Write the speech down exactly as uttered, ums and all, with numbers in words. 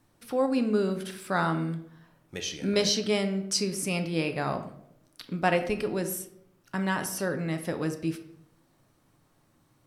Before we moved from Michigan, Michigan to San Diego, but I think it was, I'm not certain if it was before.